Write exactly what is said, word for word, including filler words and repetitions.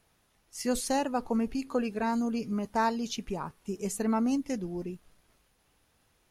Si osserva come piccoli granuli metallici piatti, estremamente duri.